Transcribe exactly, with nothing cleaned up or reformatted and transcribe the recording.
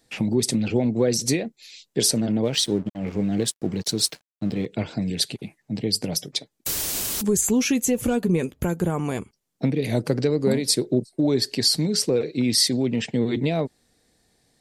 Нашим гостем на «Живом гвозде» персонально ваш сегодня журналист-публицист Андрей Архангельский. Андрей, здравствуйте. Вы слушаете фрагмент программы. Андрей, а когда вы говорите о поиске смысла из сегодняшнего дня,